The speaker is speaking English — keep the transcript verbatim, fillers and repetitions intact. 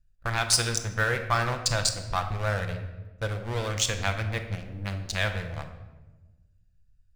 Perhaps it is the very final test of popularity that a ruler should have a nickname known to everyone.